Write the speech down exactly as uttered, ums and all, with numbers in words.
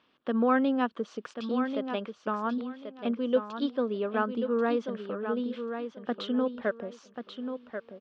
The morning of the sixteenth at length dawned, and we looked eagerly around the horizon for relief, but to no purpose.